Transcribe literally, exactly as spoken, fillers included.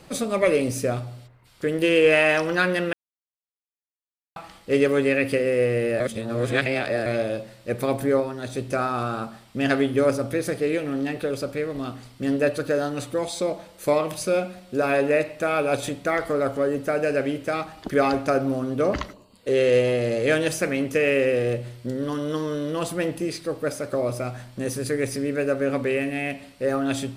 Sono a Valencia, quindi è un anno e mezzo e devo dire che è, è proprio una città meravigliosa. Pensa che io non neanche lo sapevo, ma mi hanno detto che l'anno scorso Forbes l'ha eletta la città con la qualità della vita più alta al mondo e, e onestamente non, non, non smentisco questa cosa, nel senso che si vive davvero bene, è una città